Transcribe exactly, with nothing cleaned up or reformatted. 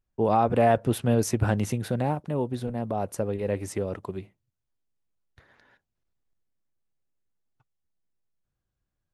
वो आप रैप उसमें सिर्फ हनी सिंह सुना है आपने, वो भी सुना है बादशाह वगैरह किसी और को भी?